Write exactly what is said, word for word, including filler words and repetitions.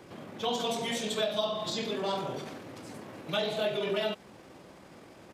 John's contribution to our club is simply remarkable. He made his day going round